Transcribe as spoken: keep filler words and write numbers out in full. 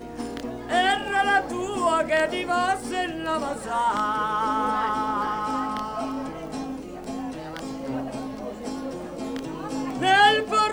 Era la tua che ti fosse la nel